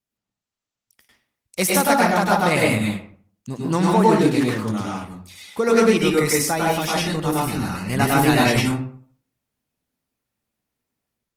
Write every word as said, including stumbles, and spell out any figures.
È stata cantata bene, no, non voglio dire il contrario. Quello che vi dico è che stai facendo una finale, nella finale